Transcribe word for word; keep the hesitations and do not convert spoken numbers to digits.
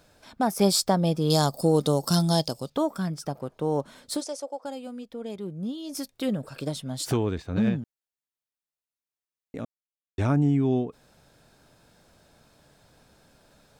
まあ、接したメディア、行動、考えたこと、感じたこと、そしてそこから読み取れるニーズっていうのを書き出しました。そうでしたね。うん、ジャーニーを